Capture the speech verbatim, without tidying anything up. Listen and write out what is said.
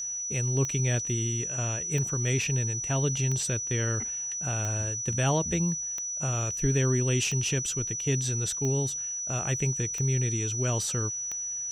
in looking at the uh, information and intelligence that they're uh, developing uh, through their relationships with the kids in the schools, uh, I think the community is well served.